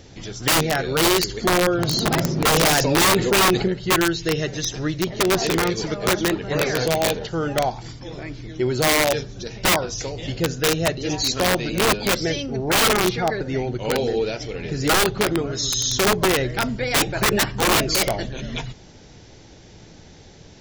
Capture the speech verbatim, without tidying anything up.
They had raised floors, they had mainframe computers, they had just ridiculous amounts of equipment, and it was all turned off. It was all dark because they had installed the new equipment right on top of the old equipment. Oh, that's what it is. Because the old equipment was so big, they couldn't uninstall it.